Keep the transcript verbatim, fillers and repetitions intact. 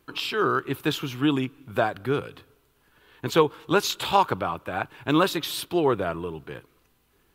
weren't sure if this was really that good. And so let's talk about that and let's explore that a little bit.